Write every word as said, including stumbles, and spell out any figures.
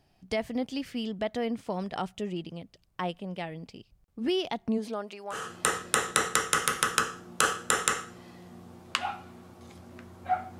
definitely feel better informed after reading it. I can guarantee. We at News Laundry want...